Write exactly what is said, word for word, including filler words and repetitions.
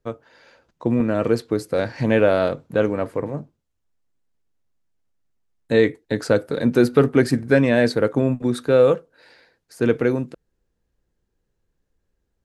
como una respuesta generada de alguna forma. Eh, exacto. Entonces Perplexity tenía eso, era como un buscador. Usted le pregunta